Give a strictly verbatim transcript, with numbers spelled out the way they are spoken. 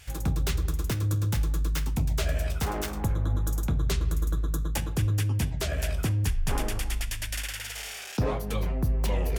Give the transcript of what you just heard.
Drop the bomb.